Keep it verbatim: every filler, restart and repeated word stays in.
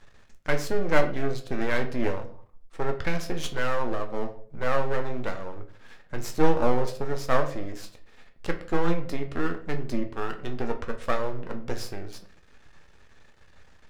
I soon got used to the ideal, for the passage now level, now running down, and still always to the southeast, kept going deeper and deeper into the profound abysses.